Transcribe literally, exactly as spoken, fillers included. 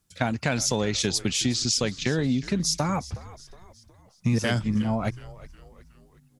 kind of kind of salacious, but she's just like, Jerry, you can stop. And he's yeah. like, you know, I